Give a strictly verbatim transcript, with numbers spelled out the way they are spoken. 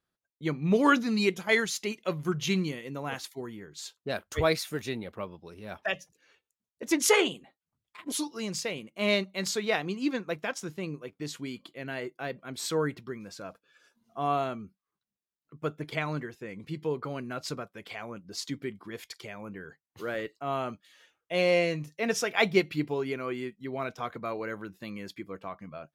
you know, more than the entire state of Virginia in the last four years. Yeah, twice right? Virginia, probably. Yeah, that's it's insane, absolutely insane. And and so yeah, I mean, even like that's the thing. Like this week, and I, I I'm sorry to bring this up, um, but the calendar thing, people going nuts about the calendar, the stupid grift calendar, right? um, and and it's like I get people, you know, you you want to talk about whatever the thing is people are talking about.